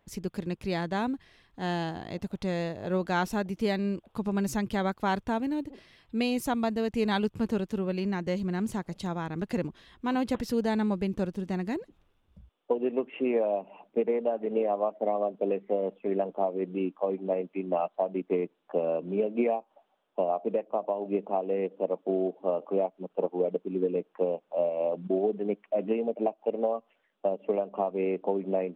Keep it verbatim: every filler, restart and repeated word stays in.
සිදු කරන ක්‍රියාදාම එතකොට රෝග ආසාදිතයන් කොපමණ සංඛ්‍යාවක් වාර්තා වෙනවද? මේ සම්බන්ධව තියෙන අලුත්ම තොරතුරු වලින් අද එහෙමනම් සාකච්ඡාව ආරම්භ කරමු. මනෝජ් අපි සූදානම් ඔබෙන් තොරතුරු දැනගන්න. ඔදිලුක්ෂි පෙරේදා දිනේ අවසරාවන්ත ලෙස ශ්‍රී ලංකාවේදී කොවිඩ් නයින්ටීන් ආසාදිතෙක් මිය ගියා. අපි දැක්කා පහුගිය කාලේ කරපු ක්‍රියාත්මක කරපු වැඩපිළිවෙලක බොහෝ දෙනෙක් ඇගීමට ලක් කරනවා. ශ්‍රී ලංකාවේ කොවිඩ් නයින්ටීන්